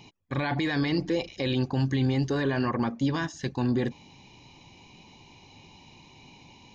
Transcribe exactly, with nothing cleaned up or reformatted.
Rápidamente, el incumplimiento de la normativa se convirtió